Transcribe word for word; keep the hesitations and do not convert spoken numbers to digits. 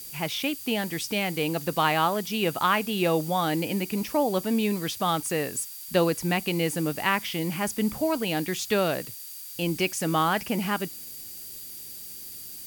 has shaped the understanding of the biology of I D O one in the control of immune responses, though its mechanism of action has been poorly understood. Indiximod can have a